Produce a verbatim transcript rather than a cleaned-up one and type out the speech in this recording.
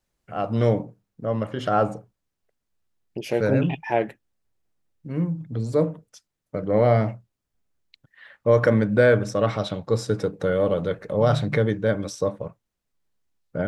على النوم لو مفيش عزا. مش هيكون لاقي فاهم. حاجة. مم، بالظبط. فاللي هو هو كان متضايق بصراحة عشان قصة الطيارة ده، هو عشان كده بيتضايق من السفر.